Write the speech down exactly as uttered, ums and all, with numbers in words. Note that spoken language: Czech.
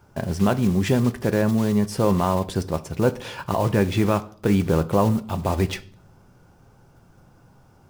s mladým mužem, kterému je něco málo přes dvacet let a odjakživa prý byl klaun a bavič.